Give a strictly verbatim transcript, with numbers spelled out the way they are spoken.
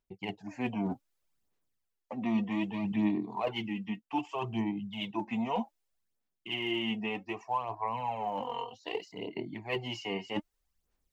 et qui est truffé de, de, de, de, de, on va dire de, de toutes sortes de, de, d'opinions. Et des, des fois, vraiment, c'est, c'est, je vais dire, c'est, c'est